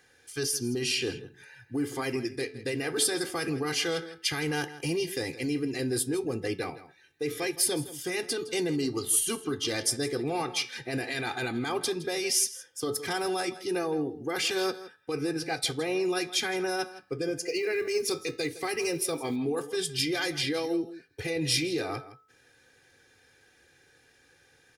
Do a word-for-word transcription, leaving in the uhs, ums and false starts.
pacifist mission. We're fighting. They, they never say they're fighting Russia, China, anything. And even in this new one, they don't. They fight some phantom enemy with super jets that they can launch and a, and a, and a mountain base. So it's kind of like, you know, Russia, but then it's got terrain like China. But then it's, you know what I mean? So if they're fighting in some amorphous G I. Joe Pangea,